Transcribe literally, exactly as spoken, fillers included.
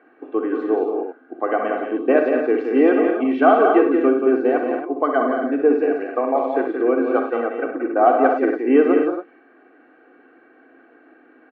autorizou o pagamento do décimo terceiro e já no dia dezoito de dezembro o pagamento de dezembro. Então, nossos servidores já têm a tranquilidade e a certeza